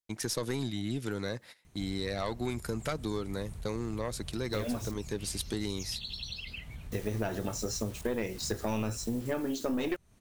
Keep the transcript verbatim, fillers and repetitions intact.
em que você só vê em livro, né? E é algo encantador, né? Então, nossa, que legal é que você também teve essa experiência. É verdade, é uma sensação diferente. Você falando assim, realmente também deu